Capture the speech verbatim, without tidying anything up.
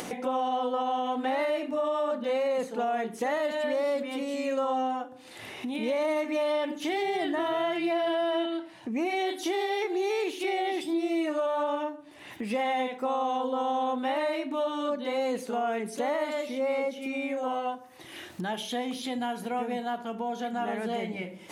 Коло мej bude slunce svietilo, neviem, či na je, vieči mi še šnilo, že kolo mej bude slunce svietilo. Na szczęście, na zdrowie, na to Boże Narodzenie.